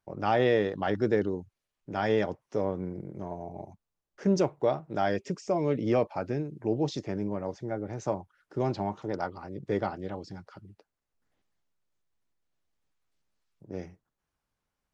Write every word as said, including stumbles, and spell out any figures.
어, 나의 말 그대로 나의 어떤 어, 흔적과 나의 특성을 이어받은 로봇이 되는 거라고 생각을 해서 그건 정확하게 나가 아니, 내가 아니라고 생각합니다. 네.